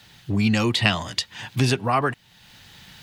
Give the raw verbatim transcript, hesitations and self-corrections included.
We know talent. Visit Robert